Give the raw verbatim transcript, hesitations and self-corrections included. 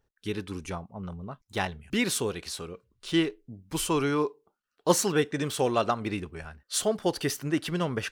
geri duracağım anlamına gelmiyor. Bir sonraki soru ki bu soruyu asıl beklediğim sorulardan biriydi bu yani. Son podcast'inde iki bin on beş